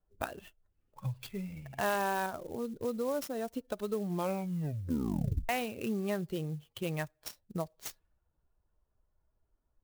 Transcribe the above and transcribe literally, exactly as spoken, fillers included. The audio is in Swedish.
Okej. Okay. Uh, och, och då så jag tittar på domaren. Nej, ingenting kring att något